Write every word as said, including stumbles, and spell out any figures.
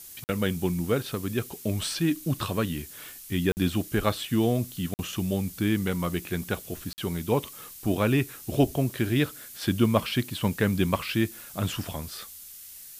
finalement une bonne nouvelle, ça veut dire qu'on sait où travailler. Et il y a des opérations qui vont se monter, même avec l'interprofession et d'autres, pour aller reconquérir ces deux marchés qui sont quand même des marchés en souffrance.